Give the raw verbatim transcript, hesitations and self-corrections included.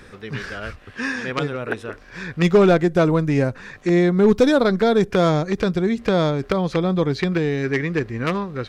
Típica, ¿eh? Me mando la risa. Nicola, ¿qué tal? Buen día. Eh, me gustaría arrancar esta esta entrevista. Estábamos hablando recién de, de Grindetti, ¿no?